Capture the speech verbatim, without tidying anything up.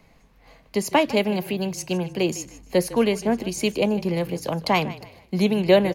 Despite having a feeding scheme in place, the school has not received any deliveries on time, leaving learners